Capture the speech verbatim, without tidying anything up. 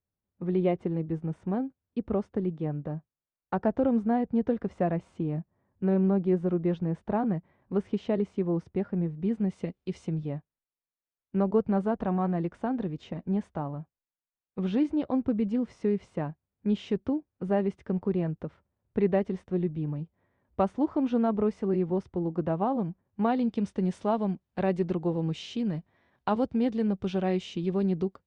Влиятельный бизнесмен и просто легенда, о котором знает не только вся Россия, но и многие зарубежные страны восхищались его успехами в бизнесе и в семье. Но год назад Романа Александровича не стало. В жизни он победил все и вся: нищету, зависть конкурентов, предательство любимой. По слухам, жена бросила его с полугодовалым, маленьким Станиславом ради другого мужчины, а вот медленно пожирающий его недуг